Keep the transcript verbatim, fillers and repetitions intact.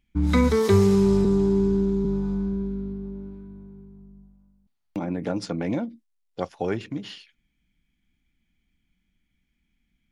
Eine ganze Menge. Da freue ich mich.